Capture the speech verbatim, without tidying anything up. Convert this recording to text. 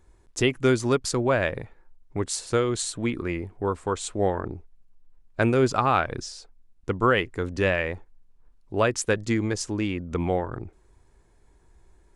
Take those lips away, which so sweetly were forsworn, and those eyes, the break of day, lights that do mislead the morn.